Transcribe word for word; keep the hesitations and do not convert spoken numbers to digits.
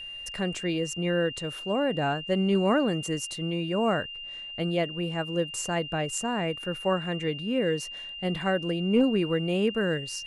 This country is nearer to Florida than New Orleans is to New York, and yet we have lived side by side for four hundred years and hardly knew we were neighbors.